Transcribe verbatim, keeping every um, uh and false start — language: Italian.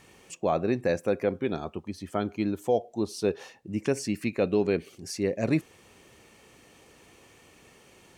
Squadre in testa al campionato. Qui si fa anche il focus di classifica dove si è rif-